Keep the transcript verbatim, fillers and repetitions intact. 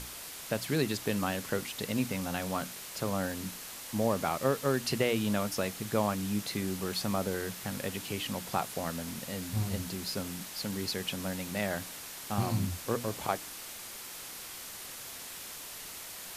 that's really just been my approach to anything that I want to learn more about. Or, or today, you know, it's like to go on YouTube or some other kind of educational platform and, and, mm. and do some, some research and learning there. Um, mm. or, or pod